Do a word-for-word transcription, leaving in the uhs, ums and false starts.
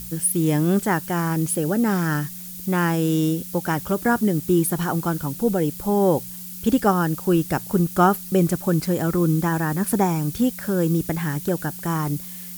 เสียงจากการเสวนาในโอกาสครบรอบหนึ่งปีสภาองค์กรของผู้บริโภคพิธีกรคุยกับคุณก๊อฟเบญจพลเชยอรุณดารานักแสดงที่เคยมีปัญหาเกี่ยวกับการ